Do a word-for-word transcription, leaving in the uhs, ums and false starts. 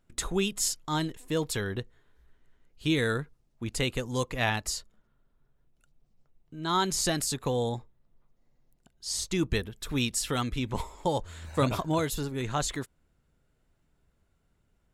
Tweets Unfiltered. Here, we take a look at nonsensical, stupid tweets from people, from more specifically Husker